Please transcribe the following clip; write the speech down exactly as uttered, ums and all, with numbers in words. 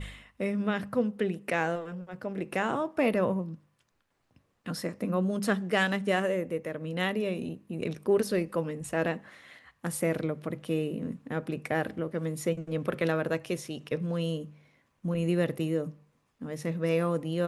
Es más complicado, es más complicado, pero, o sea, tengo muchas ganas ya de, de terminar y, y el curso y comenzar a hacerlo, porque a aplicar lo que me enseñen, porque la verdad que sí, que es muy, muy divertido. A veces veo, Dios,